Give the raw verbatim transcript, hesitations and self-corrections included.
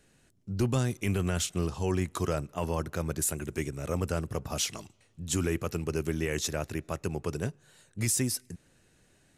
Dubai international holy ഖുറാൻ award committee സംഘടിപ്പിക്കുന്ന റമദാൻ പ്രഭാഷണം July പത്തൊൻപത് വെള്ളിയാഴ്ച രാത്രി പത്ത് മുപ്പതിന് ഗിസൈസ്